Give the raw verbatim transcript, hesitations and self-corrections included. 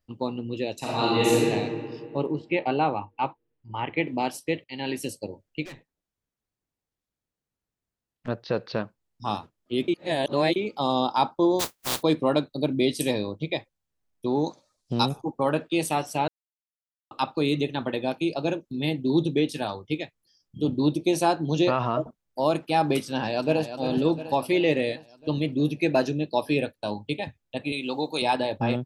कौन मुझे अच्छा माल दे सकता है। और उसके अलावा आप मार्केट बास्केट एनालिसिस करो, ठीक है। अच्छा अच्छा। हाँ, एक ही है तो भाई अ, आप कोई प्रोडक्ट अगर बेच रहे हो, ठीक है, तो हम्म। आपको प्रोडक्ट के साथ साथ आपको ये देखना पड़ेगा कि अगर मैं दूध बेच रहा हूँ, ठीक है, तो दूध के साथ मुझे हाँ हाँ। और, और क्या बेचना है। अगर अ, लोग कॉफी ले रहे हैं तो मैं दूध के बाजू में कॉफी रखता हूँ, ठीक है, ताकि लोगों को याद आए भाई हम्म।